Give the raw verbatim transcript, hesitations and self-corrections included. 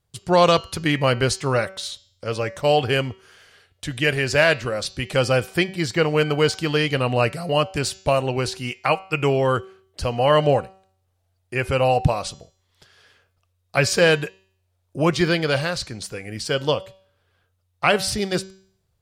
was brought up to be my Mister X, as I called him to get his address because I think he's going to win the Whiskey League, and I'm like, I want this bottle of whiskey out the door tomorrow morning, if at all possible. I said, what'd you think of the Haskins thing? And he said, look, I've seen this